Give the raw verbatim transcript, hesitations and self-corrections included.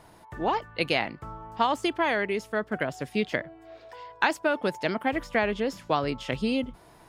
What, again? Policy priorities for a progressive future. I spoke with Democratic strategist Waleed Shahid,